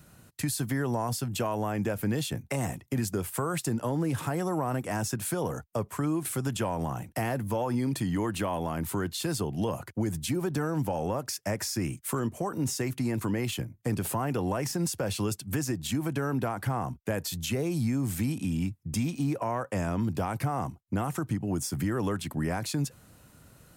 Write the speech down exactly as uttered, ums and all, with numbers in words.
to severe loss of jawline definition. And it is the first and only hyaluronic acid filler approved for the jawline. Add volume to your jawline for a chiseled look with Juvederm Volux X C. For important safety information and to find a licensed specialist, visit Juvederm dot com. That's J U V E D E R M dot com. Not for people with severe allergic reactions.